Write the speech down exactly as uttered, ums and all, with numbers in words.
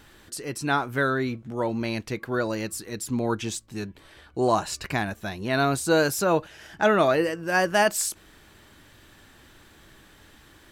It's, it's not very romantic, really. It's it's more just the lust kind of thing, you know? So, so I don't know. That, that's...